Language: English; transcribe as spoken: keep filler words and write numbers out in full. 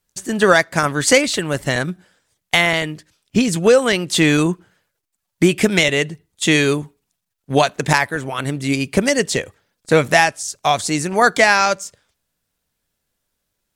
in direct conversation with him, and he's willing to be committed to what the Packers want him to be committed to. So if that's off-season workouts,